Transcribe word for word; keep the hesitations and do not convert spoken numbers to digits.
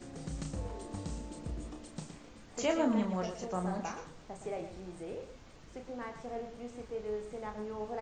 Чем вы мне можете помочь? Facile à utiliser. Ce qui m'a attiré le plus, c'était le scénario